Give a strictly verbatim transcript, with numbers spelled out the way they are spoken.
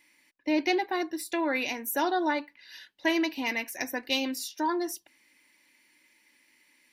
They identified the story and Zelda-like play mechanics as the game's strongest